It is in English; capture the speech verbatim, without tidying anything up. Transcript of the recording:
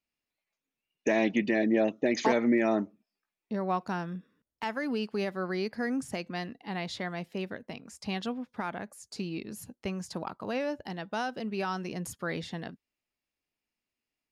Thank you, Danielle. Thanks for oh, having me on. You're welcome. Every week we have a recurring segment and I share my favorite things, tangible products to use, things to walk away with, and above and beyond the inspiration of